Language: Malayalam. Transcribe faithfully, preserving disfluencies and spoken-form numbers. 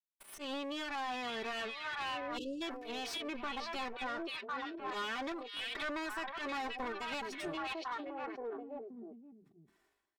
സീനിയറായ ഒരാൾ എന്നെ ഭീഷണിപ്പെടുത്തിയപ്പോൾ ഞാനും അക്രമാസക്തമായി പ്രതികരിച്ചു.